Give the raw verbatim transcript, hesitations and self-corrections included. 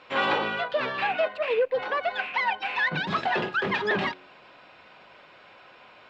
You can't come this way, you big brother. You saw it, you saw it.